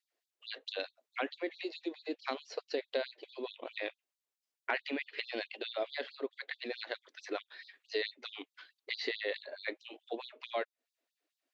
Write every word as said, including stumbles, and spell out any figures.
আচ্ছা, আল্টিমেটলি যদি বলি ধানুশ হচ্ছে একটা কি বলবো মানে আল্টিমেট ভিলেন আরকি। তো আমি আসলে ওরকম একটা ভিলেন আশা করতেছিলাম যে একদম এসে একদম ওভার পাওয়ার্ড